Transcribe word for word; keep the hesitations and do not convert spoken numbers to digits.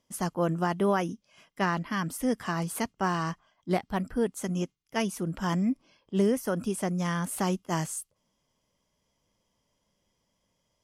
สากลว่าด้วยการห้ามซื้อขายสัตว์ป่าและพันธุ์พืชชนิดใกล้สูญพันธุ์หรือสนธิสัญญาไซตัส